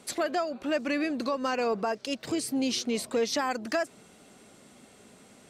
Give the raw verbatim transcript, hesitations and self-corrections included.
სიცხლე და უფლებრივი მდგომარეობა კითხვის ნიშნის ქვეშ არ დგას.